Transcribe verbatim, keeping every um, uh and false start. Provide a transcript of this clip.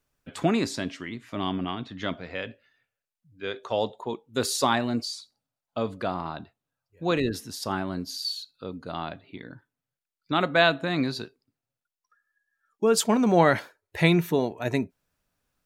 twentieth century phenomenon, to jump ahead, the, called, quote, the silence of God. Yeah. What is the silence of God here? It's not a bad thing, is it? Well, it's one of the more painful, I think,